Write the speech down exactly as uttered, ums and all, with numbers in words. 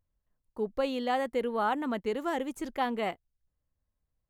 குப்பை இல்லாத தெருவா நம்ம தெருவ அறிவிச்சிருக்காங்க.